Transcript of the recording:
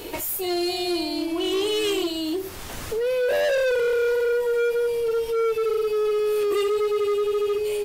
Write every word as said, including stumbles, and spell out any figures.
Sim, oui. Oui.